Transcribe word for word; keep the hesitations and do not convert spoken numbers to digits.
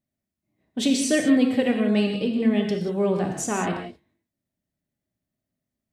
Well, she certainly could have remained ignorant of the world outside.